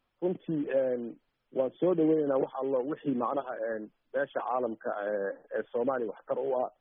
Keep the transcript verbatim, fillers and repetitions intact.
runtii waan soo dhaweynaynaa wax allo wixii macnaha beesha caalamka ee soomaaliya waxtar u ah